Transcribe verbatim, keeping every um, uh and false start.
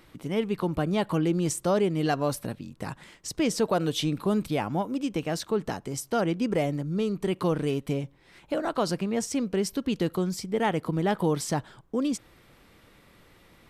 di tenervi compagnia con le mie storie nella vostra vita. Spesso quando ci incontriamo mi dite che ascoltate storie di brand mentre correte. È una cosa che mi ha sempre stupito, e considerare come la corsa unisse